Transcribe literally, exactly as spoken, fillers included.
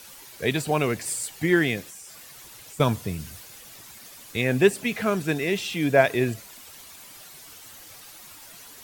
They just want to experience something. And this becomes an issue that is